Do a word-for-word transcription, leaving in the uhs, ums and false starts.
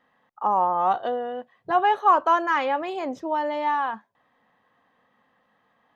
อ๋อ เออ เราไปขอตอนไหนอะ? ไม่เห็นชวนเลยอะ